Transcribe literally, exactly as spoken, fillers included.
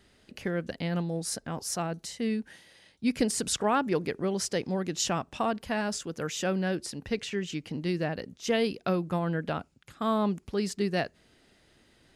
take care of the animals outside too. You can subscribe. You'll get Real Estate Mortgage Shop podcast with our show notes and pictures. You can do that at j o garner dot com. Please do that.